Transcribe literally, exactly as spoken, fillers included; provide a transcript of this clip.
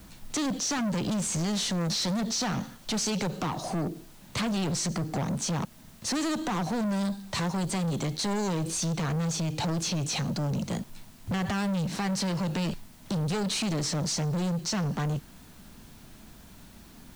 这个杖的意思是说，神的杖就是一个保护，它也有是个管教。所以这个保护呢，它会在你的周围击打那些偷窃抢夺你的。那当你犯罪会被引诱去的时候，神会用杖把你